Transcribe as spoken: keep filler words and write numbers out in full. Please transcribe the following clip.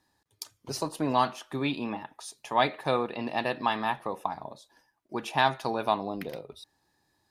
This lets me launch G U I Emacs to write code and edit my macro files, which have to live on Windows.